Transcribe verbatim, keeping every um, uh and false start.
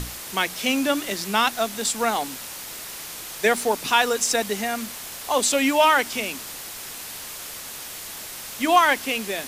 My kingdom is not of this realm. Therefore Pilate said to him, oh, so you are a king. You are a king then.